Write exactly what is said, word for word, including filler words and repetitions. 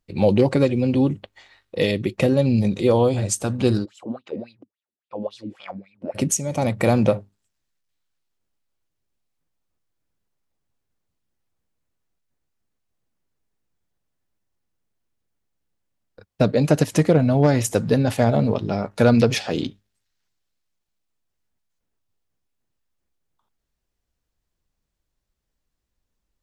الموضوع كده اليومين دول آه، بيتكلم ان الاي اي هيستبدل. اكيد سمعت عن الكلام ده. طب انت تفتكر ان هو هيستبدلنا فعلا ولا الكلام ده مش حقيقي؟